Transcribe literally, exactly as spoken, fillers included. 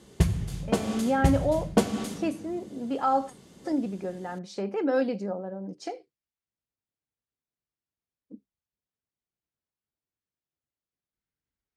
Eee, yani o kesin bir altın gibi görülen bir şey değil mi? Öyle diyorlar onun için.